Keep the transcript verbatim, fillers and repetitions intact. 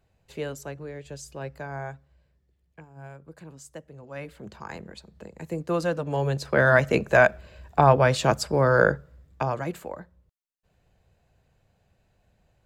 feels like we're just like uh, uh, we're kind of stepping away from time or something. I think those are the moments where I think that uh, Wide Shots were uh, right for.